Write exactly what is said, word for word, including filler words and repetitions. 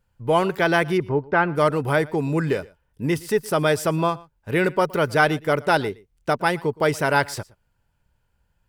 बन्डका लागि भुक्तान गर्नुभएको मूल्य निश्चित समयसम्म ऋणपत्र जारीकर्ताले तपाईँको पैसा राख्छ।